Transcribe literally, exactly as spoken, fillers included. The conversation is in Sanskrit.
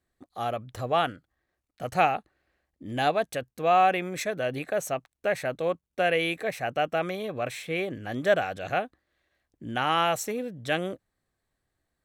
आरब्धवान्, तथा नवचत्वारिंशदधिकसप्तशतोत्तरैकशततमे वर्षे नञ्जराजः, नासिर्जङ्ग्